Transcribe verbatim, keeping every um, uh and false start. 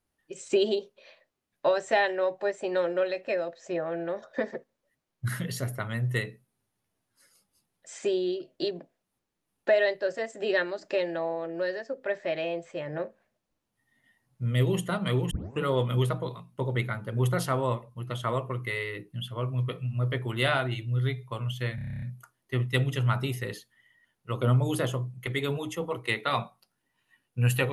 Sí, o sea, no, pues si no, no le quedó opción, ¿no? Exactamente. Sí, y pero entonces digamos que no, no es de su preferencia, ¿no? Me gusta, me gusta, pero me gusta po- poco picante. Me gusta el sabor, me gusta el sabor porque tiene un sabor muy, pe- muy peculiar y muy rico, no sé, tiene, tiene muchos matices. Lo que no me gusta es eso, que pique mucho porque, claro, no estoy